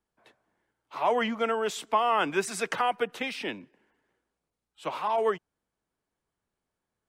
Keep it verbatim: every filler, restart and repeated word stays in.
How are you going to respond? This is a competition. So how are you